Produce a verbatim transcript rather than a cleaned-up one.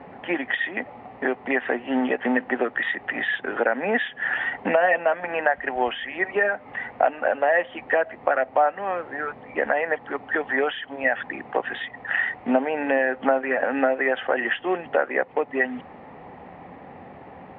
κήρυξη η οποία θα γίνει για την επιδότηση της γραμμής, να, να μην είναι ακριβώς η ίδια, να έχει κάτι παραπάνω, διότι για να είναι πιο, πιο βιώσιμη αυτή η υπόθεση. Να, μην, να, δια, να διασφαλιστούν τα διαπόντια